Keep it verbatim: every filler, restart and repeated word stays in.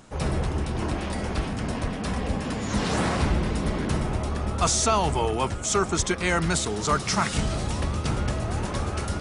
A salvo of surface-to-air missiles are tracking them.